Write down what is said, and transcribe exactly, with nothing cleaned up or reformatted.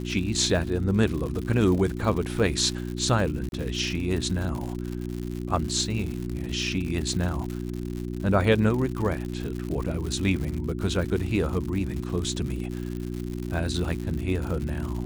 She sat in the middle of the canoe with covered face, silent as she is now, unseeing as she is now, and I had no regret at what I was leaving because I could hear her breathing close to me, as I can hear her now.